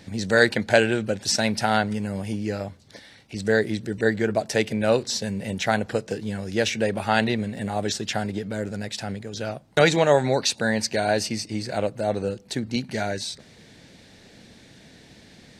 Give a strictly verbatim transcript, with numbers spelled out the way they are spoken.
He's very competitive, but at the same time, you know, he uh, he's very he's very good about taking notes and, and trying to put the you know yesterday behind him, and, and obviously trying to get better the next time he goes out. You know, he's one of our more experienced guys. He's he's out of out of the two deep guys.